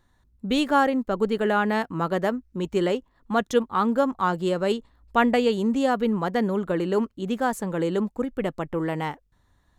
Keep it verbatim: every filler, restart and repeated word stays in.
பீகாரின் பகுதிகளான மகதம், மிதிலை மற்றும் அங்கம் ஆகியவை பண்டைய இந்தியாவின் மத நூல்களிலும் இதிகாசங்களிலும் குறிப்பிடப்பட்டுள்ளன.